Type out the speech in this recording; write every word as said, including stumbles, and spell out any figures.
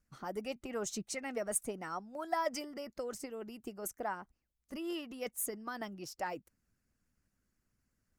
ಹದಗೆಟ್ಟಿರೋ ಶಿಕ್ಷಣ ವ್ಯವಸ್ಥೆನ ಮುಲಾಜಿಲ್ದೇ ತೋರ್ಸಿರೋ ರೀತಿಗೋಸ್ಕರ three idiots cinema ನಂಗಿಷ್ಟ ಆಯ್ತು.